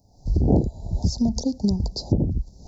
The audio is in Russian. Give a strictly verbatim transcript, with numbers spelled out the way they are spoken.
смотреть ногти